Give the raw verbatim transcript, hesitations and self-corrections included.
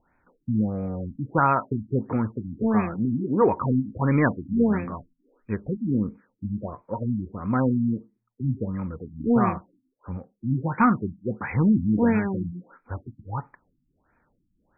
もう、医者、結婚してるとか、うん、要は金、金目当てで、なんか、うん、で、特に、なんか、わかるんですか、前に、いいちゃん読んだ時にさ、うん、その、医者さんってやっぱ変に言うじゃないですか。やってきて、わって。